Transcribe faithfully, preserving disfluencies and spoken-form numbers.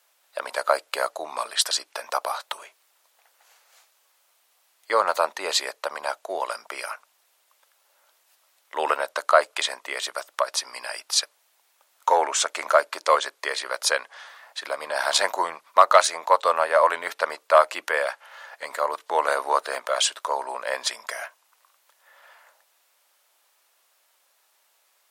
ja mitä kaikkea kummallista sitten tapahtui. Joonatan tiesi, että minä kuolen pian. Luulen, että kaikki sen tiesivät paitsi minä itse. Koulussakin kaikki toiset tiesivät sen, sillä minähän sen kuin makasin kotona ja olin yhtä mittaa kipeä, enkä ollut puoleen vuoteen päässyt kouluun ensinkään.